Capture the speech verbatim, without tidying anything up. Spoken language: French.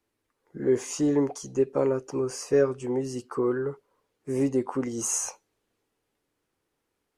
Le film qui dépeint l'atmosphère du music-hall, vu des coulisses.